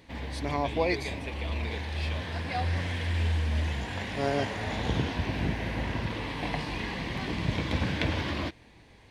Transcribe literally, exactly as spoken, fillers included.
Six and a half weights. Uh,